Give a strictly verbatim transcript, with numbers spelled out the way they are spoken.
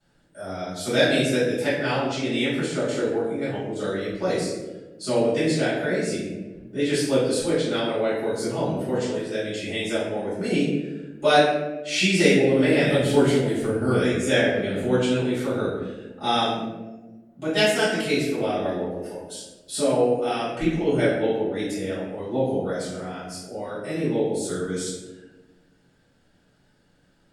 Uh, so that means that the technology and the infrastructure of working at home was already in place. So when things got crazy, they just flipped the switch and now my wife works at home. Unfortunately, that means she hangs out more with me, but she's able to manage. Unfortunately for her. Exactly, unfortunately for her. Um, but that's not the case for a lot of our local folks. So uh, people who have local retail or local restaurants or any local service,